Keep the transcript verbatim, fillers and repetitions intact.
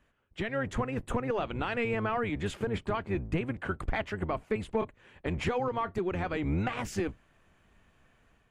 January twentieth, twenty eleven, nine a.m. hour. You just finished talking to David Kirkpatrick about Facebook, and Joe remarked it would have a massive